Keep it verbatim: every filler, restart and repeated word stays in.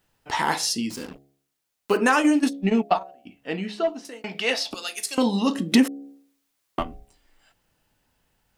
past season. But now you're in this new body, and you still have the same gifts, but like it's gonna look different.